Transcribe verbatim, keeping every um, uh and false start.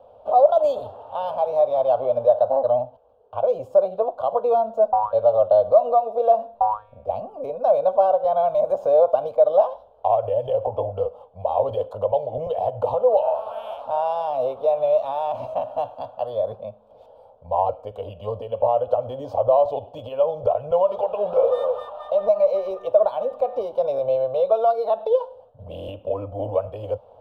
කවුනදී? ආ හරි හරි හරි අපි වෙන දෙයක් කතා කරමු. අර ඉස්සර හිටපු කපටි වංශ. එතකොට ගොං ගොං පිළ. දැන් වෙන වෙන පාරක යනවා නේද සර්වර් තනි කරලා? ආ නෑ නෑ කොට උඩ මාව දැක්ක ගමන් උන් ඇක් ගහනවා. ආ ඒ කියන්නේ ආ හරි හරි. මාත් එක හිටියෝ දෙන පාර ඡන්දෙදි සදා සොත්ති කියලා උන් දන්නවනේ කොට උඩ. එතෙන් එතකොට අනිත් කට්ටිය කියන්නේ මේ මේගොල්ලෝ වගේ කට්ටිය මේ පොල් බූරුවන්ට ඒක